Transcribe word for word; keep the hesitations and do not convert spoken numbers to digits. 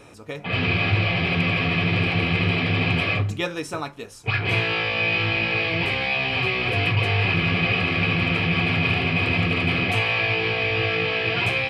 okay? Together they sound like this.